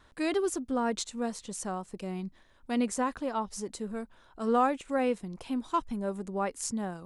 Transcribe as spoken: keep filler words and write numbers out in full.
Gerda was obliged to rest herself again, when exactly opposite to her a large raven came hopping over the white snow.